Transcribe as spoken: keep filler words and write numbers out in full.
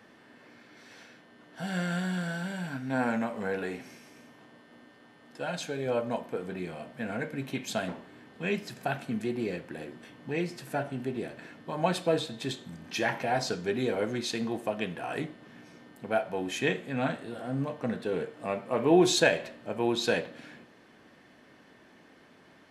Uh, no, not really. That's really I've not put a video up. You know, everybody keeps saying, where's the fucking video, bloke? Where's the fucking video? Well, am I supposed to just jackass a video every single fucking day about bullshit? You know, I'm not going to do it. I've, I've always said, I've always said,